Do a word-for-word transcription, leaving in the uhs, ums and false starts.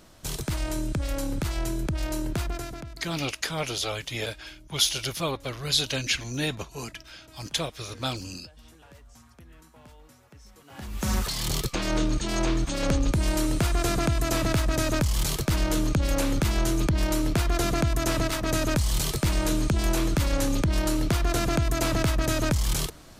Garnet Carter's idea was to develop a residential neighborhood on top of the mountain.